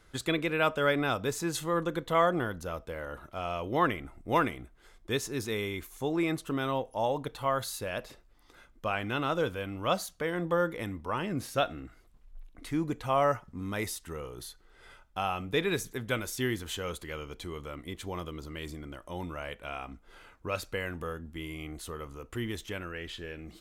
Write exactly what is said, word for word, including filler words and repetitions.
Just going to get it out there right now. This is for the guitar nerds out there. Uh, warning, warning. This is a fully instrumental all guitar set by none other than Russ Barenberg and Brian Sutton, two guitar maestros. Um, they did a, they've done a series of shows together, the two of them. Each one of them is amazing in their own right. Um, Russ Barenberg being sort of the previous generation